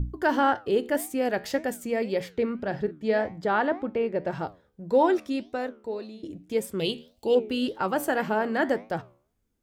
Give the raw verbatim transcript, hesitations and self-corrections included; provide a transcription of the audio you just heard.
शुनकः एकस्य रक्षकस्य यष्टिं प्रहृत्य जालपुटे गतः। गोल् कीपर् कोहली इत्यस्मै कोपि अवसरः न दत्तः।